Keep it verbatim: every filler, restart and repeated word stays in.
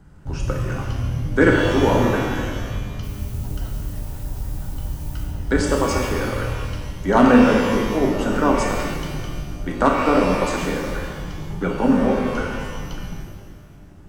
Tervetuloa uudelleen. Bästa passagerare. Vi anländer till Åbo centralstation. Vi tackar alla passagerare. Välkommen åter.